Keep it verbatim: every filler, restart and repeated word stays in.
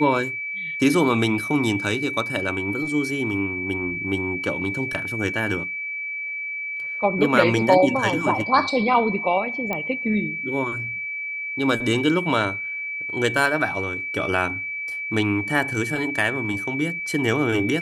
rồi. Thí dụ mà mình không nhìn thấy thì có thể là mình vẫn du di, mình mình mình kiểu mình thông cảm cho người ta được. Còn Nhưng lúc mà đấy mình đã có nhìn thấy mà rồi giải thì thoát cho nhau thì có ấy, chứ giải thích cái gì. đúng rồi. Nhưng mà đến cái lúc mà người ta đã bảo rồi, kiểu là mình tha thứ cho những cái mà mình không biết, chứ nếu mà mình biết